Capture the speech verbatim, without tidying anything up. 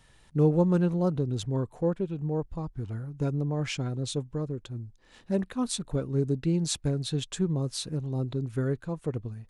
No woman in London is more courted and more popular than the Marchioness of Brotherton, and consequently the Dean spends his two months in London very comfortably.